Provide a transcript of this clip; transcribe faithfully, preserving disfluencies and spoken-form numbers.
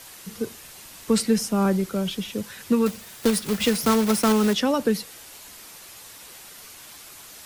Это после садика аж еще. Ну вот, то есть вообще с самого-самого начала, то есть